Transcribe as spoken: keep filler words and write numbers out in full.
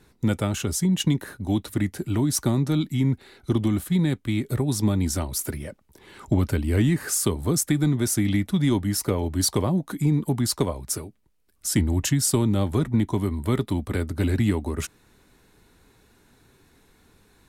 Nataša Sinčnik, Gottfried Lojskandl in Rudolfine P. Rozman iz Avstrije. V ateljejih so ves teden veseli tudi obiska obiskovalk in obiskovalcev. Sinoči so na Vrbnikovem vrtu pred galerijo Gorš